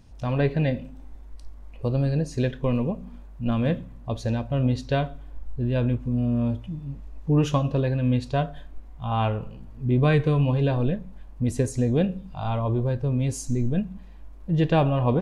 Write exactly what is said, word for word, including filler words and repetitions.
তো আমরা এখানে প্রথমে এখানে সিলেক্ট করে নেব নামের অপশানে। আপনার মিস্টার যদি আপনি পুরুষ হন তাহলে এখানে মিস্টার, আর বিবাহিত মহিলা হলে মিসেস লিখবেন, আর অবিবাহিত মিস লিখবেন, যেটা আপনার হবে।